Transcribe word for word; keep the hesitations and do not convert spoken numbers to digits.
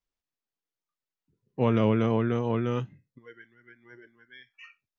Hola, hola, hola, hola. Nueve, nueve, nueve, nueve.